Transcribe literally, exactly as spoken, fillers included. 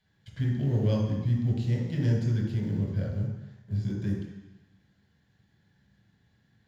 people or wealthy people can't get into the kingdom of heaven is that they